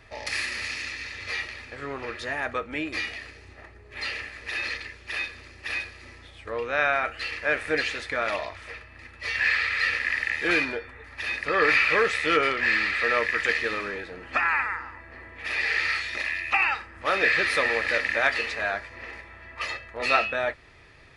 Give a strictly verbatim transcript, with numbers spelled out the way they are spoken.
Everyone will jab but me. Throw that, and finish this guy off. In third person, for no particular reason. Finally hit someone with that back attack. Well, not back.